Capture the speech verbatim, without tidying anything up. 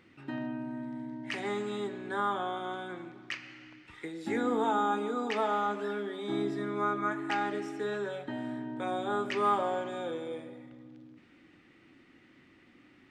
hanging on. Cause you are, you are the reason why my head is still above water.